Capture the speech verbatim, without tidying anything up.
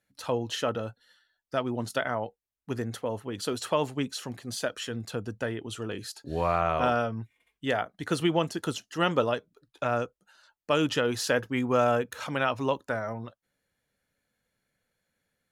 told Shudder that we wanted it out within twelve weeks. So it was twelve weeks from conception to the day it was released. Wow. Um, yeah, because we wanted, because remember, like uh, Bojo said, we were coming out of lockdown